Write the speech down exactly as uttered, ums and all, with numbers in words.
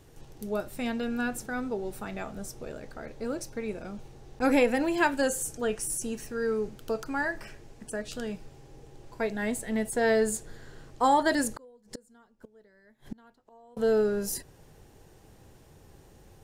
what fandom that's from, but we'll find out in the spoiler card. It looks pretty though. Okay, then we have this like see-through bookmark. It's actually quite nice, and it says, "All that is gold does not glitter. Not all those